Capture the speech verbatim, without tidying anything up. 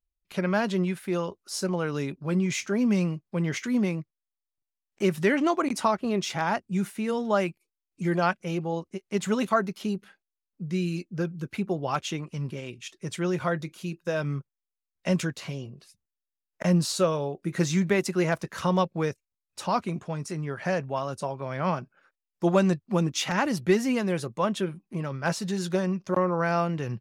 can imagine you feel similarly when you streaming, when you're streaming, if there's nobody talking in chat, you feel like you're not able, it, it's really hard to keep the, the, the people watching engaged. It's really hard to keep them entertained. And so, because you basically have to come up with talking points in your head while it's all going on. But when the, when the chat is busy and there's a bunch of, you know, messages getting thrown around and